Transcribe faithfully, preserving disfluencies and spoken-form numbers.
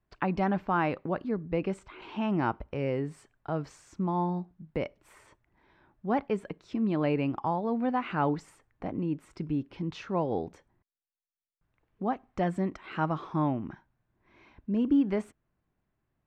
identify what your biggest hang-up is of small bits. What is accumulating all over the house that needs to be controlled? What doesn't have a home? Maybe this